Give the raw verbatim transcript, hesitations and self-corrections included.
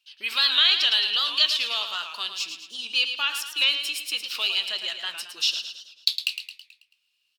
River Niger na the longest river of our country. E dey pass plenty states before e enter the Atlantic Ocean.